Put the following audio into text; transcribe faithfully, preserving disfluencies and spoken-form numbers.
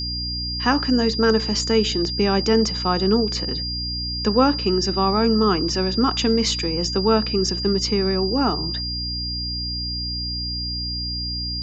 How can those manifestations be identified and altered? The workings of our own minds are as much a mystery as the workings of the material world.